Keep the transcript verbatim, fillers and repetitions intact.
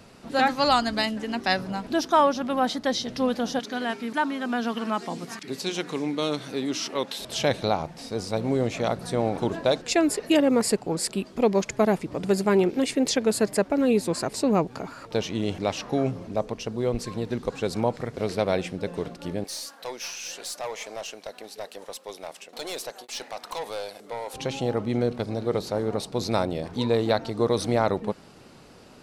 Zadowolony będzie na pewno. Do szkoły, żeby właśnie też się czuły troszeczkę lepiej. Dla mnie to będzie ogromna pomoc. Rycerze Kolumba już od trzech lat zajmują się akcją kurtek. Ksiądz Jarema Sykulski, proboszcz parafii pod wezwaniem Najświętszego Serca Pana Jezusa w Suwałkach. Też i dla szkół, dla potrzebujących, nie tylko przez M O P R rozdawaliśmy te kurtki, więc to już stało się naszym takim znakiem rozpoznawczym. To nie jest takie przypadkowe, bo wcześniej robimy pewnego rodzaju rozpoznanie, ile jakiego rozmiaru